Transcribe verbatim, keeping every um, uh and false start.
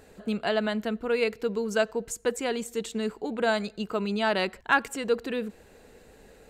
Ostatnim elementem projektu był zakup specjalistycznych ubrań i kominiarek. Akcje, do których